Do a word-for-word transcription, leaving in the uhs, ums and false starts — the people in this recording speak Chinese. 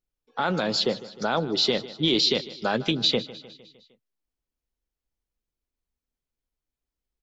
安南县、南武县、叶县、南定县。